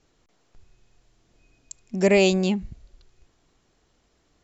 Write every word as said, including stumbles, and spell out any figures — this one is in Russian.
гренни